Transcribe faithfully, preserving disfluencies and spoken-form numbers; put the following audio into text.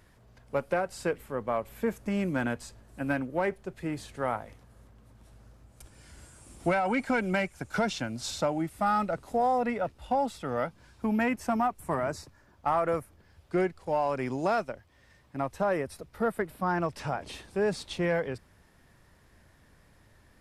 Let that sit for about fifteen minutes and then wipe the piece dry. Well, we couldn't make the cushions, so we found a quality upholsterer who made some up for us out of good quality leather. And I'll tell you, it's the perfect final touch. This chair is